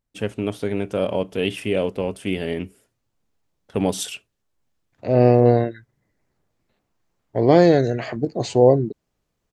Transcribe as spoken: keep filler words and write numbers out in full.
شايف من نفسك ان انت اه تعيش فيها او تقعد فيها يعني في مصر؟ آه والله يعني أنا حبيت أسوان.